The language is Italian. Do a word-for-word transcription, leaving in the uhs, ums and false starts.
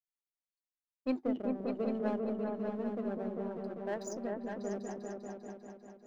Il terreno veniva immediatamente guadagnato e perso da tutte le